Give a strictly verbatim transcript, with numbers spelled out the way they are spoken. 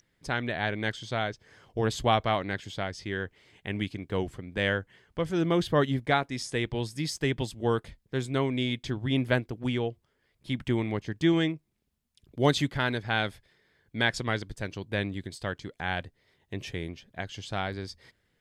time to add an exercise or to swap out an exercise here, and we can go from there. But for the most part, you've got these staples. These staples work. There's no need to reinvent the wheel. Keep doing what you're doing. Once you kind of have maximized the potential, then you can start to add and change exercises.